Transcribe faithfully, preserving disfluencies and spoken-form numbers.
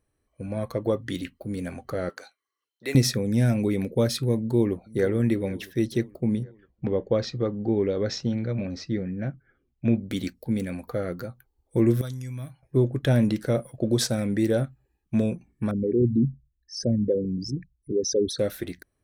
mu mwaka gwa bbiri kkumi na mukaaga. Dennis Onyango ye mukwasi wa ggoolo yalondebwa mu kifo eky'ekkumi mu bakwasi ba ggoolo abasinga mu nsi yonna mu bbiri kkumi na mukaaga oluvannyuma lw'okutandika okugusambira mu Mamelodi Sundowns eya South Africa.